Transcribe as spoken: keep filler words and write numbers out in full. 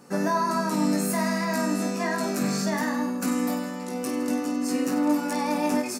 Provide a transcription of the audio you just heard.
Along the sands of Calvary shell, to make